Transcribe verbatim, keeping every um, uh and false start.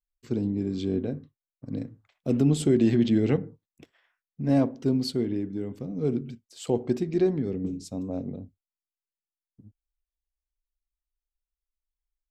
Sıfır İngilizceyle. Hani adımı söyleyebiliyorum. Ne yaptığımı söyleyebiliyorum falan. Öyle bir sohbete giremiyorum insanlarla.